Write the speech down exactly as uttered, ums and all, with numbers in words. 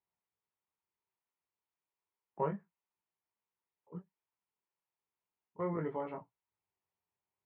Ouais, ouais, ouais, ouais, le vrai genre.